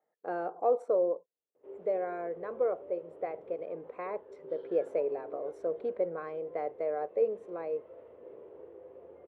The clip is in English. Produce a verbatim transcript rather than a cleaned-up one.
Uh, also, there are a number of things that can impact the P S A level. So keep in mind that there are things like